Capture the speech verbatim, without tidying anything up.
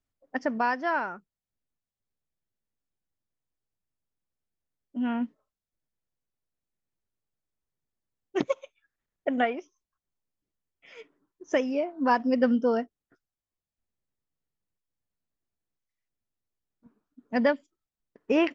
अच्छा, बाजा। हम्म। नाइस। सही है, बात में दम तो है। मतलब एक